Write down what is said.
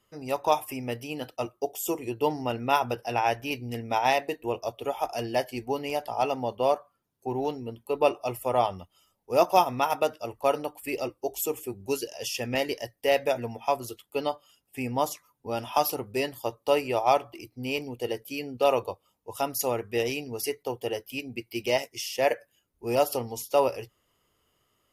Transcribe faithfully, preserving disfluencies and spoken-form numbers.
لم يقع في مدينة الأقصر يضم المعبد العديد من المعابد والأضرحة التي بنيت على مدار قرون من قبل الفراعنة، ويقع معبد الكرنك في الأقصر في الجزء الشمالي التابع لمحافظة قنا في مصر، وينحصر بين خطي عرض اثنين وثلاثين درجة وخمسة وأربعين وستة وثلاثين باتجاه الشرق، ويصل مستوى